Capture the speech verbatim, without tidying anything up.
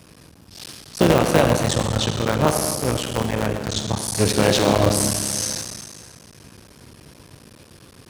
それでは佐山選手の話を伺います。よろしくお願いいたします。よろしくお願いします。